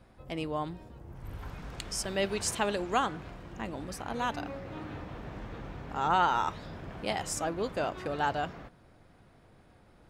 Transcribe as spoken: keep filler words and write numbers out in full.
anyone. So maybe we just have a little run. Hang on, was that a ladder? Ah, yes, I will go up your ladder.